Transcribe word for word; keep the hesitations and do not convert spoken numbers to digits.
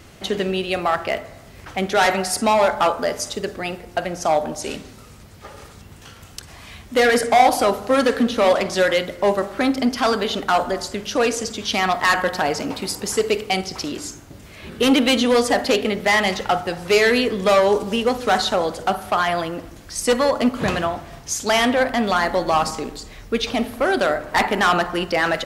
to the media market and driving smaller outlets to the brink of insolvency. There is also further control exerted over print and television outlets through choices to channel advertising to specific entities. Individuals have taken advantage of the very low legal thresholds of filing civil and criminal, slander and libel lawsuits, which can further economically damage